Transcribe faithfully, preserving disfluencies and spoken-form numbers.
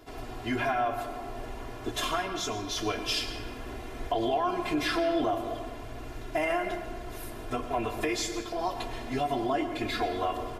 You have the time zone switch, alarm control level, and the, on the face of the clock, you have a light control level.